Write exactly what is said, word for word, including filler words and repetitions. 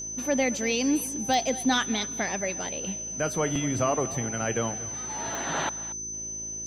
for their dreams, but it's not meant for everybody. That's why you use auto-tune and I don't.